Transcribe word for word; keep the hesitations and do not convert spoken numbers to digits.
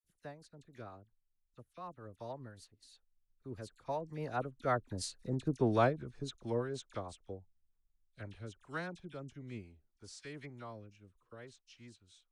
thanks unto God, the Father of all mercies, who has called me out of darkness into the light of his glorious gospel, and has granted unto me the saving knowledge of Christ Jesus,